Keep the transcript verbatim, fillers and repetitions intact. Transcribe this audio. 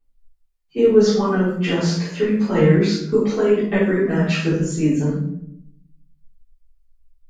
He was one of just three players who played every match for the season.